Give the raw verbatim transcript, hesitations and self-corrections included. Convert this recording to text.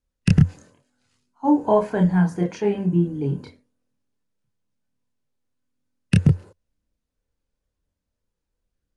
How often has the train been late?